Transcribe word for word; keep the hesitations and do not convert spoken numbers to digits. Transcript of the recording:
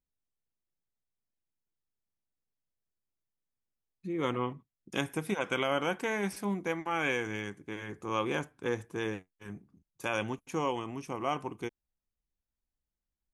Sí, bueno, este, fíjate, la verdad que es un tema de, de- que todavía, este, o sea, de mucho, de mucho hablar, porque